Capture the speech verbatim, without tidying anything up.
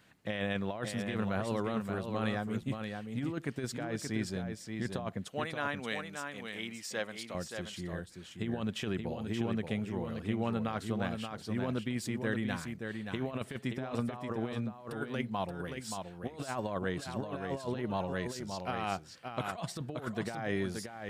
And, and Larson's and giving him a hell of a run for his money. I mean, money. I mean, you look at this guy's season, you're talking twenty-nine wins and eighty-seven starts this year. He won the Chili Bowl. He won the Kings Royal. He won the Knoxville Nationals. He won the B C thirty-nine. He won a fifty thousand dollars to win late model race, World Outlaw races, World Outlaw late model races. Across the board, the guy is